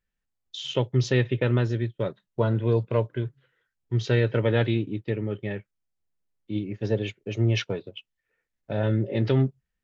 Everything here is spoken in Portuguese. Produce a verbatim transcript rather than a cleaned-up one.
Só comecei a ficar mais habituado quando eu próprio comecei a trabalhar e, e ter o meu dinheiro e, e fazer as, as minhas coisas. Um, então